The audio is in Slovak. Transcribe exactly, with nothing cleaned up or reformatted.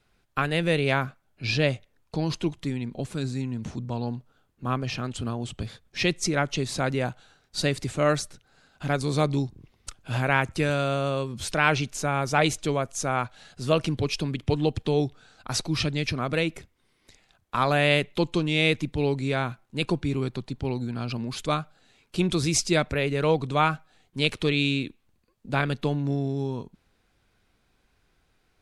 a neveria, že konštruktívnym, ofenzívnym futbalom máme šancu na úspech. Všetci radšej vsadia safety first, hrať zozadu, hrať, e, strážiť sa, zaisťovať sa, s veľkým počtom byť pod loptou a skúšať niečo na break. Ale toto nie je typológia, nekopíruje to typológiu nášho mužstva. Kým to zistia, prejde rok, dva, niektorí, dajme tomu,